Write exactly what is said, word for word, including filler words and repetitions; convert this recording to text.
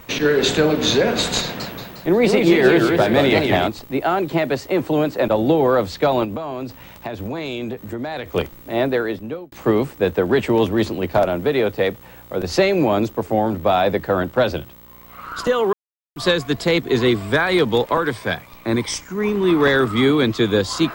Sure, it still exists. In recent years, by many accounts, the on-campus influence and allure of Skull and Bones has waned dramatically, and there is no proof that the rituals recently caught on videotape are the same ones performed by the current president. Still, says the tape is a valuable artifact, an extremely rare view into the secret